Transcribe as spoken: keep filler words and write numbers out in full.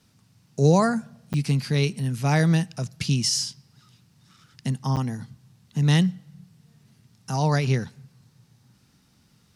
or you can create an environment of peace and honor. Amen? All right here.